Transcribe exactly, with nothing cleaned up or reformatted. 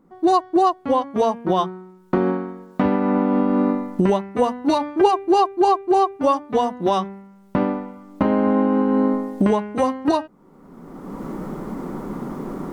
喔喔喔喔喔，喔喔喔喔喔喔喔喔喔喔，喔喔喔。